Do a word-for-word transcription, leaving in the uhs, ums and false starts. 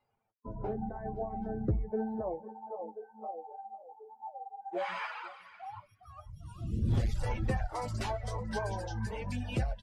When I wanna leave alone. Yeah. They say that I'm on the road. Maybe I